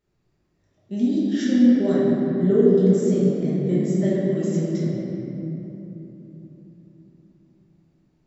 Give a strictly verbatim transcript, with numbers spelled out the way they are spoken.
Lee Choon-guan, Low Ing Sing and Winston Wellington.